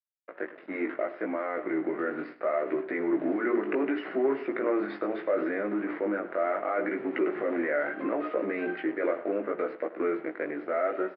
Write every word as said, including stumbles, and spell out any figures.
que a Semagro e o governo do estado têm orgulho por todo o esforço que nós estamos fazendo de fomentar a agricultura familiar, não somente pela compra das patrulhas mecanizadas,